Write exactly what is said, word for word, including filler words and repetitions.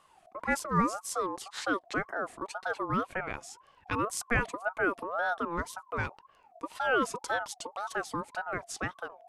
As long as it seemed, Shade did awful to get away from us, and in spite of the broken leg and loss of blood, the Fairy's attempts to beat us off did not slacken.